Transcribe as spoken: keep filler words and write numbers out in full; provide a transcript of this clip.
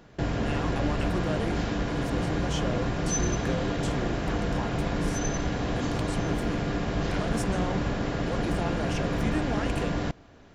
Now, I want everybody who's listening to the show to go to Apple Podcasts and post a review. And let us know what you thought of that show. If you didn't like it,